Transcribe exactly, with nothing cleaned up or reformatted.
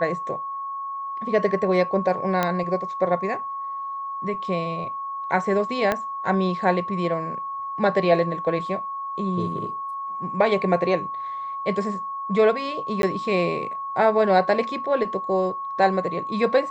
esto. Fíjate que te voy a contar una anécdota súper rápida de que hace dos días a mi hija le pidieron material en el colegio y Ujú. vaya qué material. Entonces yo lo vi y yo dije, ah, bueno, a tal equipo le tocó tal material. Y yo pensé